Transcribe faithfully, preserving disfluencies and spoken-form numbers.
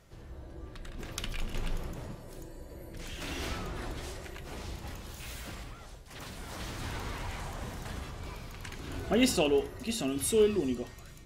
Ma chi sono? Chi sono? Il solo e l'unico.